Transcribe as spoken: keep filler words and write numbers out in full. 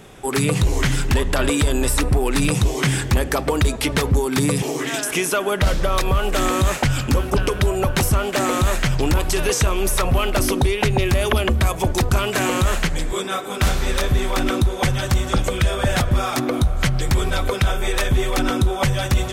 Letali enesi poli neka bondi kidogoli skiza we dada manda ndo kutobu na kusanda unachezesha msambwanda subili nilewe ntavo kukanda Mbinguna kuna vilevi wanangu wanywa jijo tulewe hapa Mbinguna kuna vilevi wanangu wanywa jijo